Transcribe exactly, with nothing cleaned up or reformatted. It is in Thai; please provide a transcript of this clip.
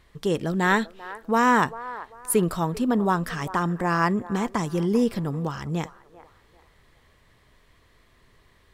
สังเกตแล้วนะว่าสิ่งของที่มันวางขายตามร้านแม้แต่เยลลี่ขนมหวานเนี่ย